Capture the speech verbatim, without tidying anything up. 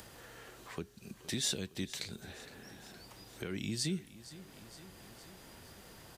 For this I did very easy.